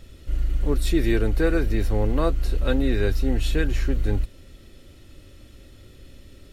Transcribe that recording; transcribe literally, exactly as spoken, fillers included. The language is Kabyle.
Ur ttidirent ara di twennaḍt anida timsal cuddent.